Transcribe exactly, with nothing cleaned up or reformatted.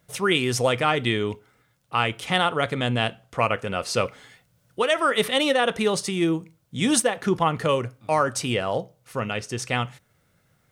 threes like I do, I cannot recommend that product enough. So whatever, if any of that appeals to you, use that coupon code R T L for a nice discount.